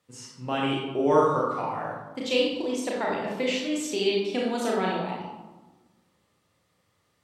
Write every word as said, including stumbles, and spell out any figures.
money or her car. The Jade Police Department officially stated Kim was a runaway.